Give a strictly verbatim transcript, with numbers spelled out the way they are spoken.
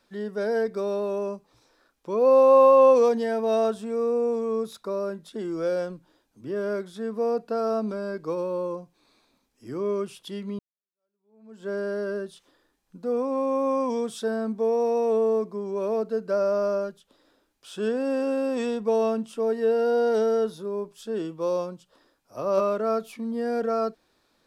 ponieważ już skończyłem bieg żywota mego. Już Ci mi umrzeć, duszę Bogu oddać. Przybądź, o Jezu, przybądź, a racz mnie rad.